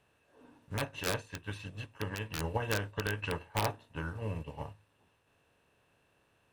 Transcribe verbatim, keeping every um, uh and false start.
Mathias est aussi diplômé du Royal College of Art de Londres.